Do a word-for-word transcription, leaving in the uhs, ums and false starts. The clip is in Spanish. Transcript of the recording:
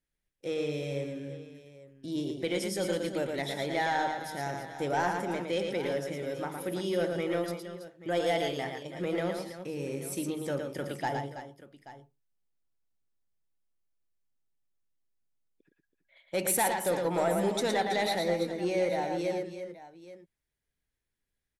Eh, y, pero ese es otro tipo de playa. Ahí la, o sea, te vas, te metes, pero es, es más frío, es menos, no hay arena, es menos eh, civil tropical. Exacto, como es mucho de la playa de piedra, bien.